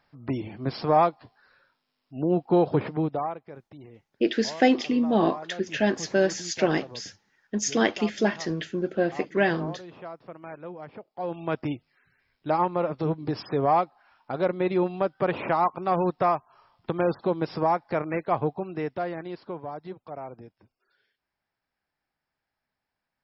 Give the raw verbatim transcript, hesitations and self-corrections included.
It was faintly marked with transverse stripes and slightly flattened from the perfect round. अगर मेरी उम्मत पर शाक ना होता तो मैं उसको मिसवाक करने का हुक्म देता, यानी इसको वाजिब करार देता.